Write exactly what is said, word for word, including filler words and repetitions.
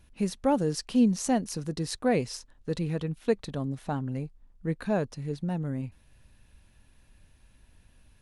His brother's keen sense of the disgrace that he had inflicted on the family recurred to his memory.